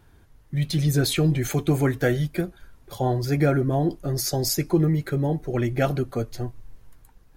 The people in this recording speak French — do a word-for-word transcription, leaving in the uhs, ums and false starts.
L'utilisation du photovoltaïque prend également un sens économiquement pour les garde-côtes.